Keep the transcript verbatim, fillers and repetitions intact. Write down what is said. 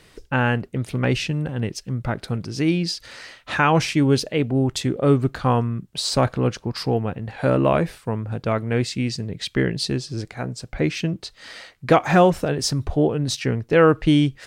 and inflammation and its impact on disease, how she was able to overcome psychological trauma in her life from her diagnoses and experiences as a cancer patient, gut health and its importance during therapy,